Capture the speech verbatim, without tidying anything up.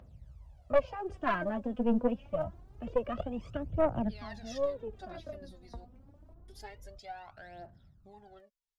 Mae siawns da nad ydw i'n gweithio, felly gallwn ni stopio ar y ffordd nôl i'r drefn. Zurzeit sind ja äh, Wohnungen